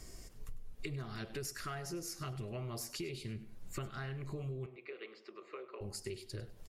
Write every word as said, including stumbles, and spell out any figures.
Innerhalb des Kreises hat Rommerskirchen von allen Kommunen die geringste Bevölkerungsdichte.